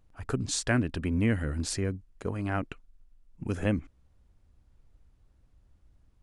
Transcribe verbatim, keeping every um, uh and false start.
I couldn't stand it to be near her and see her going out with him.